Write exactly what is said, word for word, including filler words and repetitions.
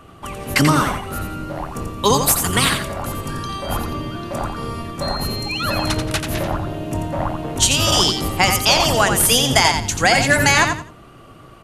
Come on. Oops, the map. Gee, has anyone seen that treasure map?